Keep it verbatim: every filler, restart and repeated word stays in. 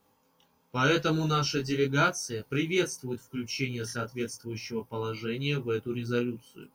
Поэтому наша делегация приветствует включение соответствующего положения в эту резолюцию.